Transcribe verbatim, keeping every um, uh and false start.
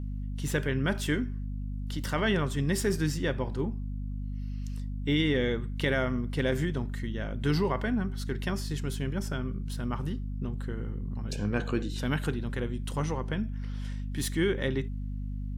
qui s'appelle Mathieu, qui travaille dans une S S deux I à Bordeaux, et euh, qu'elle a, qu'elle a vu donc, il y a deux jours à peine, hein, parce que le quinze, si je me souviens bien, c'est un, c'est un mardi. Donc, euh, c'est un mercredi. C'est un mercredi, donc elle a vu trois jours à peine, puisqu'elle est